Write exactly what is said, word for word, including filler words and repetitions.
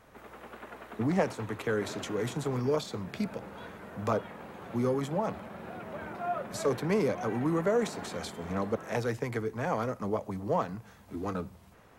We had some precarious situations and we lost some people, but we always won. So to me, uh, we were very successful, you know, but as I think of it now, I don't know what we won. We won a